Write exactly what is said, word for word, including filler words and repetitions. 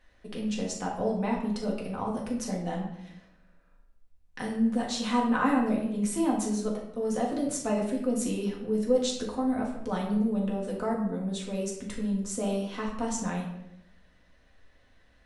interest that old Mappy took in all that concerned them, and that she had an eye on their evening seances was evidenced by the frequency with which the corner of her blind in the window of the garden room was raised between, say, half past nine